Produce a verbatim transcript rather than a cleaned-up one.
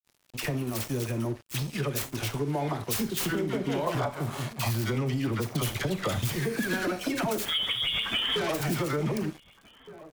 Ich kenne ihn aus dieser Sendung, wie Ihre Westentasche. Guten Morgen, Markus. Schönen guten Morgen, Markus. Diese Sendung, wie Ihre Westentasche, kenne ich gar nicht. Ja, aber ihn aus dieser Sendung.